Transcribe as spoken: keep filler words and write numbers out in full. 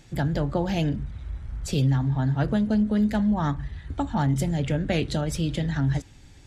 感到高興。前南韓海軍軍官金話，北韓正係準備再次進行核